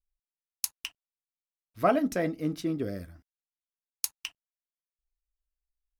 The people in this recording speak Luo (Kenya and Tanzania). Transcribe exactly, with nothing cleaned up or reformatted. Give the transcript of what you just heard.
Valentine en chieng' johera.